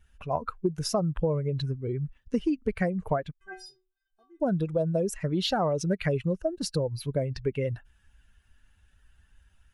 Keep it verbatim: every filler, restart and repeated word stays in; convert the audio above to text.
o'clock, with the sun pouring into the room, the heat became quite oppressive, and we wondered when those heavy showers and occasional thunderstorms were going to begin.